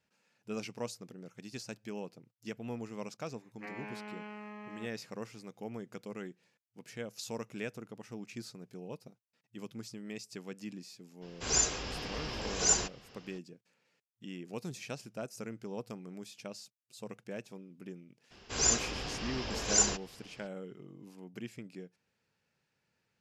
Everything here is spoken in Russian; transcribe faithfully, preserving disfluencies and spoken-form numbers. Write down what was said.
Да даже просто, например, хотите стать пилотом. Я, по-моему, уже рассказывал в каком-то выпуске. У меня есть хороший знакомый, который вообще в сорок лет только пошел учиться на пилота. И вот мы с ним вместе водились в, в, в Победе. И вот он сейчас летает вторым пилотом, ему сейчас сорок пять, он, блин, очень счастливый, постоянно его встречаю в брифинге.